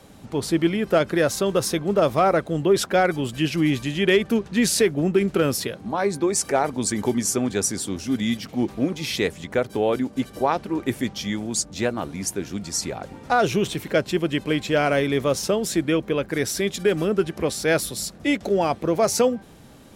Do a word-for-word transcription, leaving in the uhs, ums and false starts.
Possibilita a criação da segunda vara com dois cargos de juiz de direito de segunda entrância. Mais dois cargos em comissão de assessor jurídico, um de chefe de cartório e quatro efetivos de analista judiciário. A justificativa de pleitear a elevação se deu pela crescente demanda de processos e, com a aprovação,